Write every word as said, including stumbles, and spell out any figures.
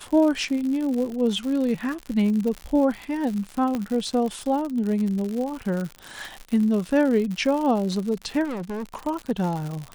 Before she knew what was really happening, the poor hen found herself floundering in the water, in the very jaws of the terrible crocodile.